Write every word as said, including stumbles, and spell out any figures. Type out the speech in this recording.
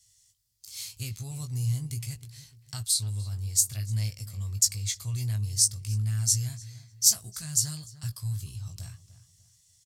Jej pôvodný handicap, absolvovanie strednej ekonomickej školy namiesto gymnázia, sa ukázal ako výhoda.